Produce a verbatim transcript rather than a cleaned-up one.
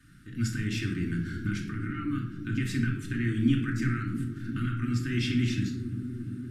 В настоящее время наша программа, как я всегда повторяю, не про тиранов, она про настоящую личность.